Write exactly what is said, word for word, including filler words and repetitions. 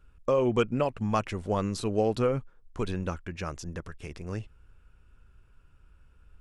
"Oh, but not much of one, Sir Walter," put in Doctor Johnson deprecatingly.